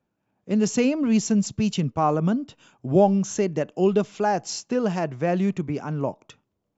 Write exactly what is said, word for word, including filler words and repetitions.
In the same recent speech in Parliament, Wong said that older flats still had value to be unlocked.